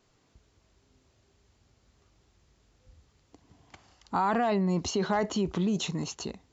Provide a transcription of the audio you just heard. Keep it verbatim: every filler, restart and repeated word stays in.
оральный психотип личности